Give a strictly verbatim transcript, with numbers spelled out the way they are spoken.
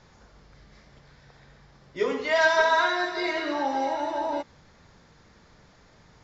يجادلون